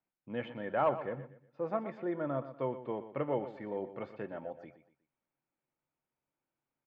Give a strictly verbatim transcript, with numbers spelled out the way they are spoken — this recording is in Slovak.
V dnešnej dávke sa zamyslíme nad touto prvou silou prsteňa moci.